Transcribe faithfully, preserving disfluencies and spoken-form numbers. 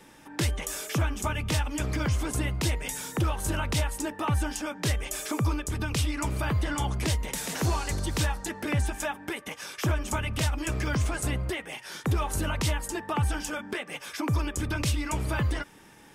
Jeune, je vais les guerres mieux que je faisais bébé. Dehors c'est la guerre, ce n'est pas un jeu bébé. J'en connais plus d'un qui l'ont fait et l'ont regretté. Je vois les petits frères d'épée se faire péter. Jeune, je vais les guerres mieux que je faisais bébé. Dehors c'est la guerre, ce n'est pas un jeu bébé. J'en connais plus d'un qui l'ont fait et